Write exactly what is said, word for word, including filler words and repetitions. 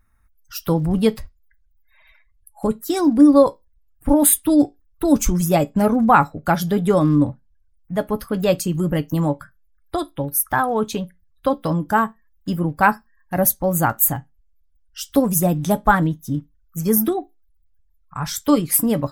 Что будет? Хотел было просту точу взять на рубаху каждоденну, да подходящий выбрать не мог. То толста очень, то тонка и в руках расползаться. Что взять для памяти? Звезду? А что их с неба